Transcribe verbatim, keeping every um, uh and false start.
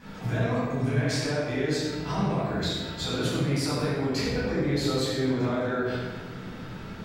Then the next step is humbuckers. So this would be something that would typically be associated with either